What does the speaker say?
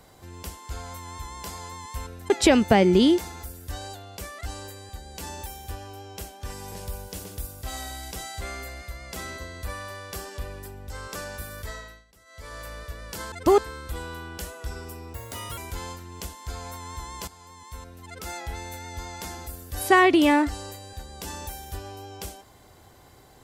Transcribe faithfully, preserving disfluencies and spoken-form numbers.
పోచంపల్లి, साड़ियाँ,